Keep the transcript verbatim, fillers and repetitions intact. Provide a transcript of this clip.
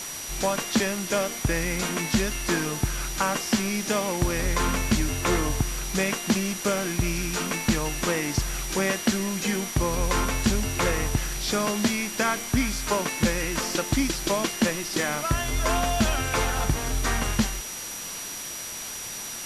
Watching the things you do, I see the way you grew. Make me believe your ways. Where do you go to play? Show me that peaceful place, a peaceful place, yeah.